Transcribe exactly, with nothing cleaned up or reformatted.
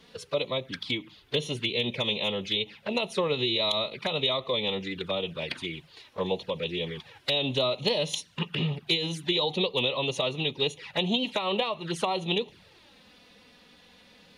this, but it might be cute. This is the incoming energy, and that's sort of the uh, kind of the outgoing energy divided by T, or multiplied by D, I mean. And uh, this is the ultimate limit on the size of a nucleus, and he found out that the size of a nucleus